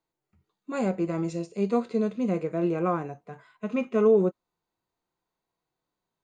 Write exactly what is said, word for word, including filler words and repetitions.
Majapidamisest ei tohtinud midagi välja laenata, et mitte loovutada